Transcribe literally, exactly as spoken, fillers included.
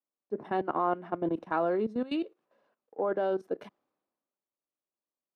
depend on how many calories you eat, or does the